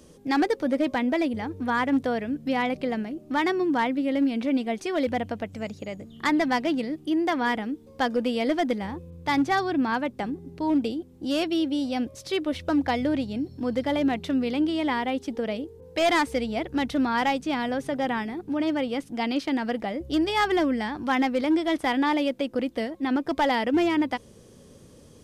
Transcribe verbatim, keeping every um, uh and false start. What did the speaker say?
நமது புதுகை பண்பலையில வாரம் தோறும் வியாழக்கிழமை வனமும் வாழ்வியலும் என்ற நிகழ்ச்சி ஒளிபரப்பப்பட்டு வருகிறது. அந்த வகையில் இந்த வாரம் பகுதி எழுபதுல தஞ்சாவூர் மாவட்டம் Poondi A V V M Sri புஷ்பம் கல்லூரியின் முதுகலை மற்றும் விலங்கியல் ஆராய்ச்சி துறை பேராசிரியர் மற்றும் ஆராய்ச்சி ஆலோசகரான முனைவர் எஸ் கணேசன் அவர்கள் இந்தியாவில் உள்ள வன விலங்குகள் சரணாலயத்தை குறித்து நமக்கு பல அருமையான